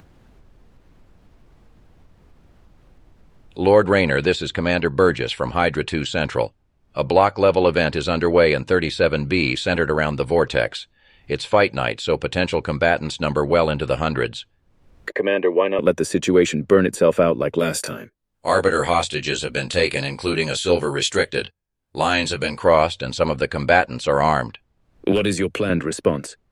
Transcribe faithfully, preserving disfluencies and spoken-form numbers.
Lord Raynor, this is Commander Burgess from Hydra two Central. A block-level event is underway in thirty-seven B, centered around the Vortex. It's fight night, so potential combatants number well into the hundreds. Commander, why not let the situation burn itself out like last time? Arbiter hostages have been taken, including a Silver Restricted. Lines have been crossed, and some of the combatants are armed. What is your planned response?